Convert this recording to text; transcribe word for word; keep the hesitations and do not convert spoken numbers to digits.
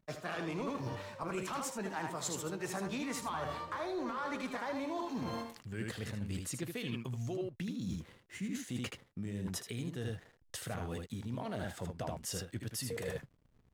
Drei Minuten. Aber die tanzt man nicht einfach so, sondern das sind jedes Mal einmalige drei Minuten. Wirklich ein witziger Film. Wobei, häufig müssen eher die Frauen ihre Männer vom Tanzen überzeugen.